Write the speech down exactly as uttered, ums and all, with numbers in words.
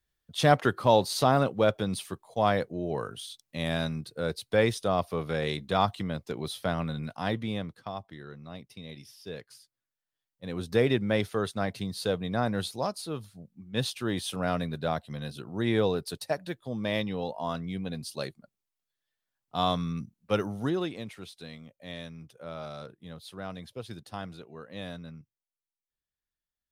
chapter called Silent Weapons for Quiet Wars. And uh, it's based off of a document that was found in an I B M copier in nineteen eighty-six. And it was dated May first, nineteen seventy-nine. There's lots of mystery surrounding the document. Is it real? It's a technical manual on human enslavement. Um, but it really interesting and, uh, you know, surrounding, especially the times that we're in. And